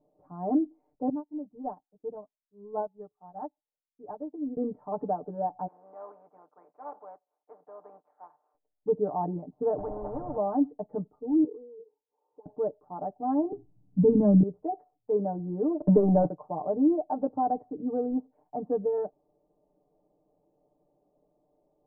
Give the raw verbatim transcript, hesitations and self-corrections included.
time, they're not going to do that if they don't love your product. The other thing you didn't talk about, but that I know you do a great job with, is building trust with your audience, so that when you launch a completely separate product line, they know Nudestix, they know you, they know the quality of the products that you release, and so they're